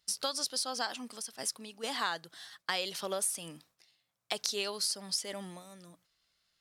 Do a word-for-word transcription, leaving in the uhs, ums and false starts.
todas as pessoas acham que você faz comigo errado. Aí ele falou assim, é que eu sou um ser humano